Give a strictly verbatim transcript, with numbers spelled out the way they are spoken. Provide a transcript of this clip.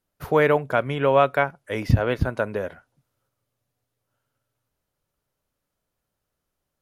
Fueron Camilo Vaca e Isabel Santander.